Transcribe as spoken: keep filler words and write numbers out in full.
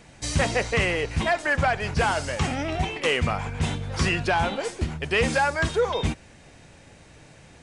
Hey, everybody jamming. Emma, she jamming, they jamming too.